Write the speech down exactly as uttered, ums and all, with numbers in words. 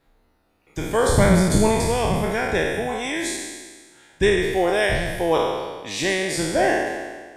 The first fight was in twenty twelve. I forgot that. Four years? Then before that, he fought James Event.